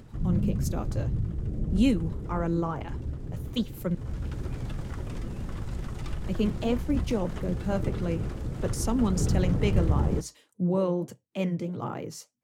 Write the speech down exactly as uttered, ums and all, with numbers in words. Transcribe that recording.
on Kickstarter. You are a liar, a thief from... Making every job go perfectly, but someone's telling bigger lies, world-ending lies.